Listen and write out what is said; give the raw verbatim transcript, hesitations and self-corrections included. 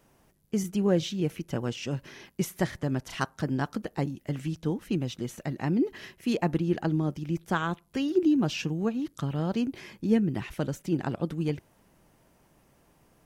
ازدواجية في التوجه. استخدمت حق النقد أي الفيتو في مجلس الأمن في أبريل الماضي لتعطيل مشروع قرار يمنح فلسطين العضوية